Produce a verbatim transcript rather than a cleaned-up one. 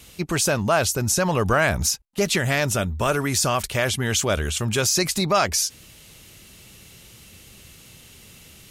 fifty percent less than similar brands. Get your hands on buttery soft cashmere sweaters from just sixty bucks.